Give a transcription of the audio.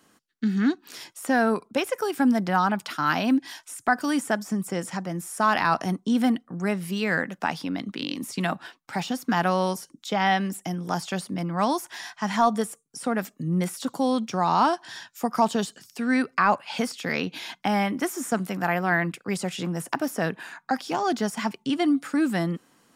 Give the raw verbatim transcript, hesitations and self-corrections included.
hmm So basically, from the dawn of time, sparkly substances have been sought out and even revered by human beings. You know, precious metals, gems, and lustrous minerals have held this sort of mystical draw for cultures throughout history. And this is something that I learned researching this episode. Archaeologists have even proven